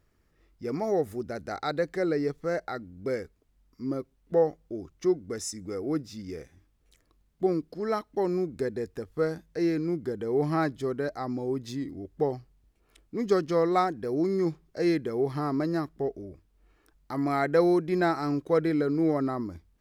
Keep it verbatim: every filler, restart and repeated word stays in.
Yemewɔ vodada aɖeke le yeƒe agbe me kpɔ o tso gbe si gbe wodzi ye. Kpɔnkula kpɔ nu geɖe teƒe eye nu geɖewo hã dzɔ ɖe amewo dzi wòkpɔ. Nudzɔdzɔ la ɖewo nyo eye ɖewo hã menya kpɔ o. Ame aɖewo ɖina aŋkwaɖi le nuwɔna me.